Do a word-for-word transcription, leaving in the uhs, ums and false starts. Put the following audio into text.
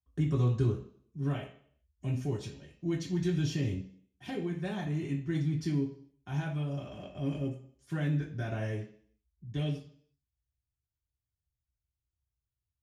people don't do it. Right. Unfortunately, which which is a shame. Hey, with that, it, it brings me to, I have a, a, a friend that I does